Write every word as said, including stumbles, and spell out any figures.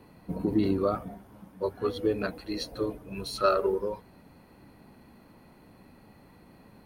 wo kubiba wakozwe na Kristo, umusaruro